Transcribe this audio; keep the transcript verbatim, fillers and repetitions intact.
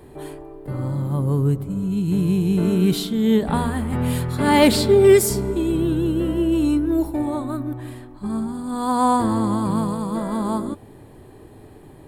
到底是爱还是心慌啊？